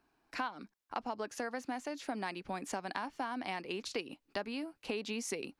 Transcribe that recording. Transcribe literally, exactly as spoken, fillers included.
com. A public service message from ninety point seven F M and H D, W K G C.